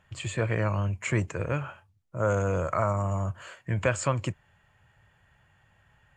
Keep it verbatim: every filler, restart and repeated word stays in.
Tu serais un trader, euh, un- une personne qui